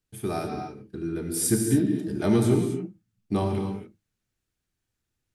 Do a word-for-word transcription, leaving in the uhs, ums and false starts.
في العالم: المسيسيبي، الامازون، نهر